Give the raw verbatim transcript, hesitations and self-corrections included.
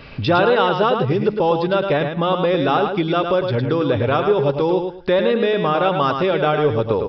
જ્યારે આઝાદ હિન્દ ફૌજના કેમ્પમાં મેં લાલ કિલ્લા પર ઝંડો લહેરાવ્યો હતો તેને મેં મારા માથે અડાડ્યો હતો.